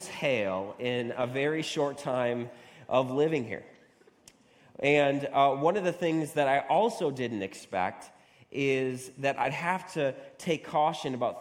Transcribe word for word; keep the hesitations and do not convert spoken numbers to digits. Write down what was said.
exhale in a very short time of living here. And uh, one of the things that I also didn't expect is that I'd have to take caution about